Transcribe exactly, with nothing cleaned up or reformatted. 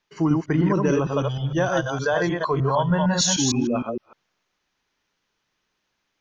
Fu il primo della famiglia ad usare il cognomen Sulla.